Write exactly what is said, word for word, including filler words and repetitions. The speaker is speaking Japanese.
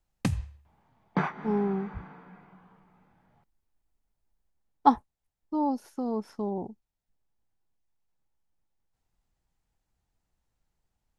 うん。あ、そうそうそう。